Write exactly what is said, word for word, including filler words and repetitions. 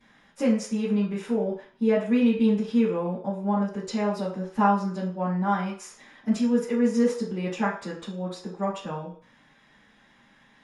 Since the evening before he had really been the hero of one of the tales of the Thousand and One Nights, and he was irresistibly attracted towards the grotto.